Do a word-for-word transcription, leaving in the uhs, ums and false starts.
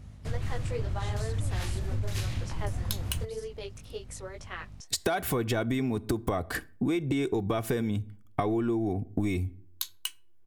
In the country, the violence and the movement of the peasant, the newly baked cakes were attacked. Start for Jabi Motor Park, where dey Obafemi Awolowo way.